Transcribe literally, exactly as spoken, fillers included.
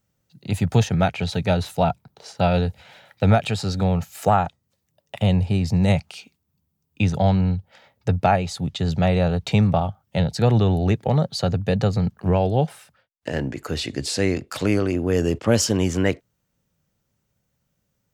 if you push a mattress, it goes flat. So the mattress has gone flat and his neck is on the base, which is made out of timber, and it's got a little lip on it so the bed doesn't roll off. And because you could see it clearly where they're pressing his neck.